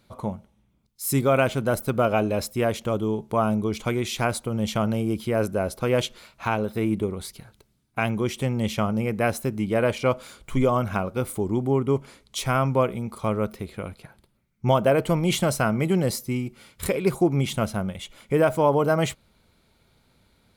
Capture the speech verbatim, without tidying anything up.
کن. سیگارش را دست بغل دستیش داد و با انگشت‌های شست و نشانه یکی از دست‌هایش حلقه‌ای درست کرد. انگشت نشانه دست دیگرش را توی آن حلقه فرو برد و چند بار این کار را تکرار کرد. مادرتو میشناسم، میدونستی؟ خیلی خوب میشناسمش. یه دفعه آوردمش